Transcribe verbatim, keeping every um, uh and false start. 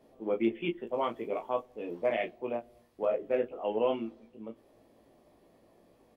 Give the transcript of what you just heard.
وبيفيد طبعا في جراحات زرع الكلى وازاله الاورام.